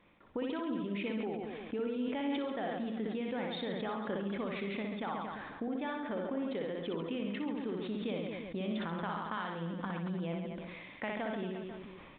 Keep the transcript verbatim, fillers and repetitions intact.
维州已经宣布，由于该州的第四阶段社交隔离措施生效，无家可归者的酒店住宿期限延长到二零二一年。该消息